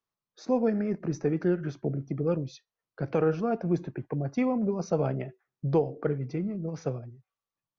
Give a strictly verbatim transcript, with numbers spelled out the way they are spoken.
Слово имеет представитель Республики Беларусь, который желает выступить по мотивам голосования до проведения голосования.